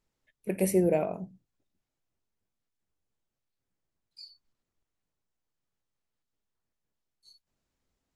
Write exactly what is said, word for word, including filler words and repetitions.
porque sí duraba.